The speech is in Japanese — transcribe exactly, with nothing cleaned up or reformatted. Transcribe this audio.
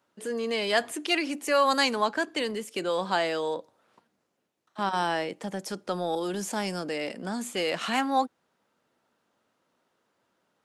別にね、やっつける必要はないの分かってるんですけど、ハエを。はい。ただちょっともううるさいので、なんせ、ハエも